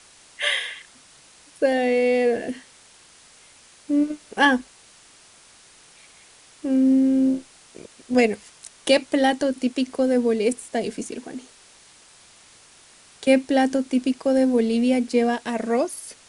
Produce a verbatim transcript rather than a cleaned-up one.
A ver. mm, Ah, mm, bueno. ¿Qué plato típico de Bolivia? Este está difícil, Juani. ¿Qué plato típico de Bolivia lleva arroz?